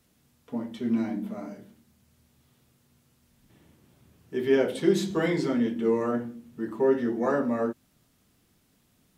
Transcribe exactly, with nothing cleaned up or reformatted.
point two nine five. If you have two springs on your door, record your wire mark